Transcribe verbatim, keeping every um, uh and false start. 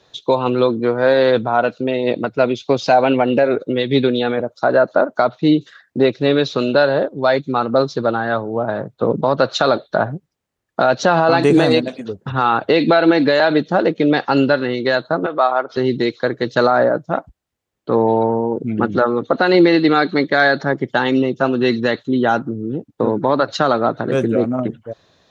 इसको हम लोग जो है भारत में मतलब इसको सेवन वंडर में भी दुनिया में रखा जाता है। काफी देखने में सुंदर है, वाइट मार्बल से बनाया हुआ है, तो बहुत अच्छा लगता है। अच्छा, हाँ हालांकि देखा मैं है एक मैंने भी देखा। हाँ एक बार मैं गया भी था, लेकिन मैं अंदर नहीं गया था, मैं बाहर से ही देख करके चला आया था। तो हम्म। मतलब पता नहीं मेरे दिमाग में क्या आया था कि टाइम नहीं था, मुझे एग्जैक्टली exactly याद नहीं है, तो बहुत अच्छा लगा था अरे लेकिन देख जाना के।